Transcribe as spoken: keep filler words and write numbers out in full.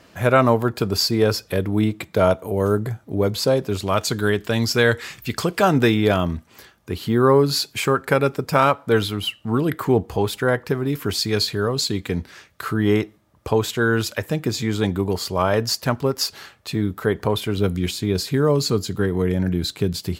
Head on over to the c s ed week dot org website. There's lots of great things there. If you click on the um, the Heroes shortcut at the top, there's this really cool poster activity for C S Heroes, so you can create posters. I think it's using Google Slides templates to create posters of your C S Heroes, so it's a great way to introduce kids to